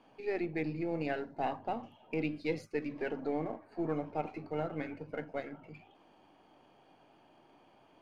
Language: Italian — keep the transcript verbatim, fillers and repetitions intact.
Le ribellioni al Papa e richieste di perdono furono particolarmente frequenti.